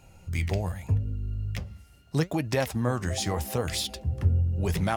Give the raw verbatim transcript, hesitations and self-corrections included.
be boring. Liquid Death murders your thirst with Mountain